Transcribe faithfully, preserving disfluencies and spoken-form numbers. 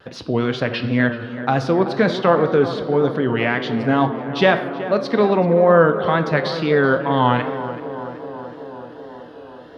spoiler section here. Uh, so let's going to start with those spoiler-free reactions. Now, Jeff, let's get a little more context here on